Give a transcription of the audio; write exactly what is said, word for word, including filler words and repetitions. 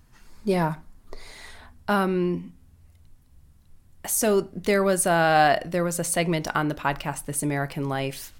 Yeah. Um, so there was a, there was a segment on the podcast, This American Life,